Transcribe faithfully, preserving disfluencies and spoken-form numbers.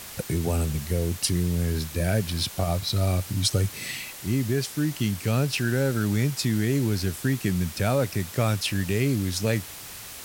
that we wanted to go to, and his dad just pops off. He's like, hey, best freaking concert I ever went to, eh, was a freaking Metallica concert, eh? It was like